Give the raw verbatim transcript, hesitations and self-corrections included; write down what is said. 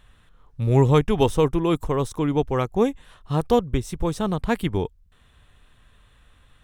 মোৰ হয়তো বছৰটোলৈ খৰচ কৰিব পৰাকৈ হাতত বেছি পইচা নাথাকিব।